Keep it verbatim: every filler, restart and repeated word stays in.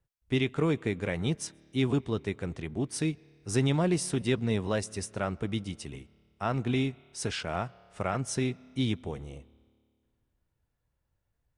Перекройкой границ и выплатой контрибуций занимались судебные власти стран-победителей – Англии, США, Франции и Японии.